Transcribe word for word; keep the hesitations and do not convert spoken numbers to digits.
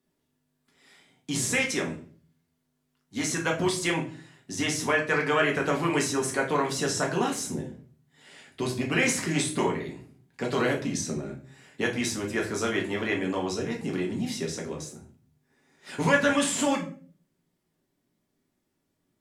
И с этим, если, допустим, здесь Вольтер говорит, это вымысел, с которым все согласны, то с библейской историей, которая описана, и описывает ветхозаветнее время и новозаветнее время, не все согласны. В этом и суть